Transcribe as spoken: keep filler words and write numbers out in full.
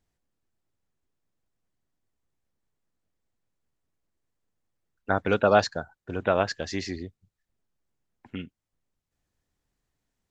La pelota vasca, pelota vasca, sí, sí, sí. Mm.